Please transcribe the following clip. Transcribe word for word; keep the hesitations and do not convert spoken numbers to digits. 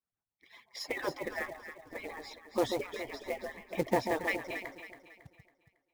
Zerotik lau, beraz, posible ez dena, eta zergatik?